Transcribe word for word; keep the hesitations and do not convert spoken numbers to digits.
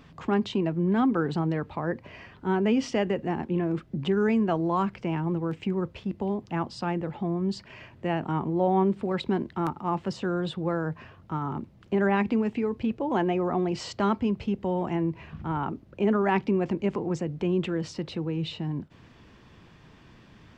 crunching of numbers on their part. Uh, they said that, uh, you know, during the lockdown, there were fewer people outside their homes, that uh, law enforcement uh, officers were um, interacting with fewer people, and they were only stopping people and um, interacting with them if it was a dangerous situation.